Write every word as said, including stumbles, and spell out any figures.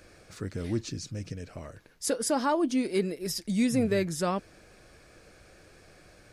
Africa, which is making it hard. So, so how would you, in is using mm-hmm. the example